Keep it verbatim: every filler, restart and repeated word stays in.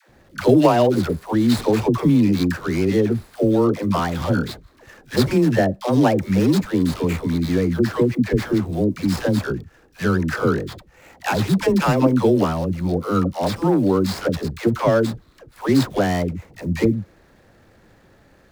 Go Wild is a free social community created for and by hunters. This means that unlike mainstream social media, your trophy pictures won't be censored. They're encouraged. As you spend time on Go Wild, you will earn awesome rewards such as gift cards, free swag, and big